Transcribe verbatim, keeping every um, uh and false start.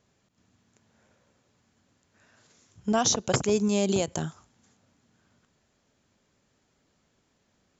наше последнее лето